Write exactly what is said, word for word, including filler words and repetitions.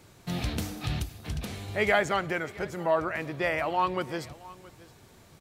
Hey guys, I'm Dennis Pitzenbarger, and today, along with this